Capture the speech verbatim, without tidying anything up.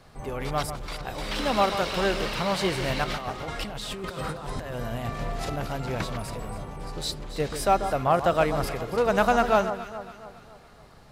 ております。はい、大きな丸太取れると楽しいですね。なんか大きな収穫があったようなね、そんな感じがしますけども。そして腐った丸太がありますけど、これがなかなか